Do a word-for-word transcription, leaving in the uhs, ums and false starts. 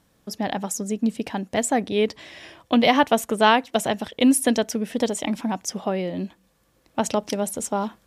wo es mir halt einfach so signifikant besser geht. Und er hat was gesagt, was einfach instant dazu geführt hat, dass ich angefangen habe zu heulen. Was glaubt ihr, was das war?